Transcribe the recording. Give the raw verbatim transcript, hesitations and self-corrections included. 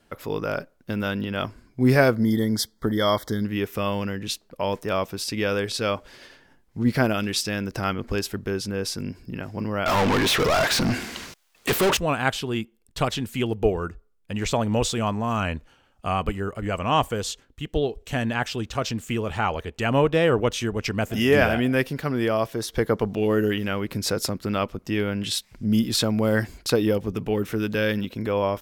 respectful of that. And then, you know, we have meetings pretty often via phone or just all at the office together. So we kind of understand the time and place for business. And, you know, when we're at home, we're just relaxing. If folks want to actually touch and feel a board, and you're selling mostly online, uh, but you're you have an office, people can actually touch and feel it how? Like a demo day, or what's your what's your method? Yeah, I mean, they can come to the office, pick up a board, or, you know, we can set something up with you and just meet you somewhere, set you up with the board for the day, and you can go off